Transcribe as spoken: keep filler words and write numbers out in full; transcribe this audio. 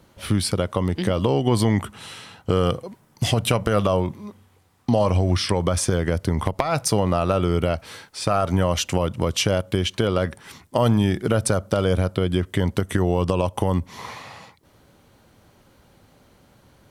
fűszerek, amikkel mm. dolgozunk. Hogyha például marhahúsról beszélgetünk, ha pácolnál előre szárnyast vagy, vagy sertést, tényleg annyi recept elérhető egyébként tök jó oldalakon.